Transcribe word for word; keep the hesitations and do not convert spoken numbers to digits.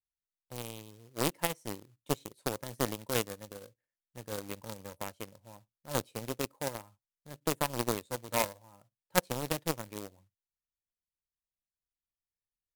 诶，我一开始就写错，但是临柜的那个那个员工有没有发现的话，那我钱就被扣啦。那对方如果也收不到的话，他钱会再退还给我吗？